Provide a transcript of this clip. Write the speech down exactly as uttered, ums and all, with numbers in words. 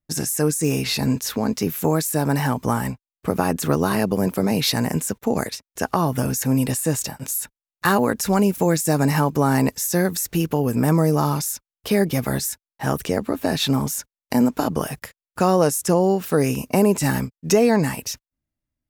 Association twenty-four seven helpline provides reliable information and support to all those who need assistance. Our twenty-four seven helpline serves people with memory loss, caregivers, healthcare professionals, and the public. Call us toll-free anytime, day or night.